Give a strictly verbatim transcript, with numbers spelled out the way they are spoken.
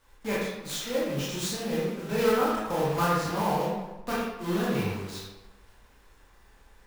Yet, strange to say, they are not called mice at all, but lemmings.